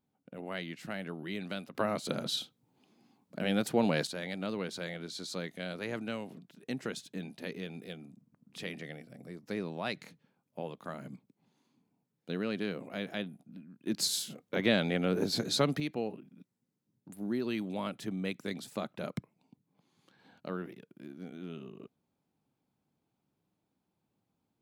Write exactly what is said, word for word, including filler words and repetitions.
And why are you trying to reinvent the process? I mean, that's one way of saying it. Another way of saying it is just like uh, they have no interest in ta- in in changing anything. They they like all the crime. They really do. I, I it's again, you know, it's, some people really want to make things fucked up. Or. Uh,